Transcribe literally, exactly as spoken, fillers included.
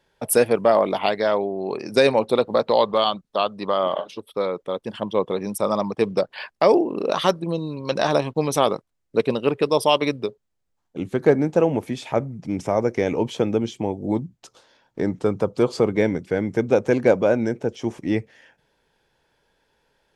هتسافر بقى ولا حاجه، وزي ما قلت لك بقى تقعد بقى عند- تعدي بقى شوف تلاتين خمسة وتلاتين سنه لما تبدا، او حد من من اهلك يكون مساعدك، لكن غير كده صعب جدا. الفكرة ان انت لو مفيش حد مساعدك، يعني الاوبشن ده مش موجود، انت انت بتخسر جامد، فاهم؟ تبدأ تلجأ بقى ان انت تشوف ايه،